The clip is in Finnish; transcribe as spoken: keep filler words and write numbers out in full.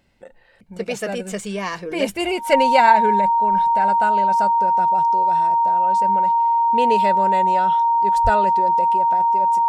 Se pistät itsesi jäähylle. Pistin itseni jäähylle, kun täällä tallilla sattuu ja tapahtuu vähän. Että täällä oli semmoinen minihevonen ja yksi tallityöntekijä päättivät sitten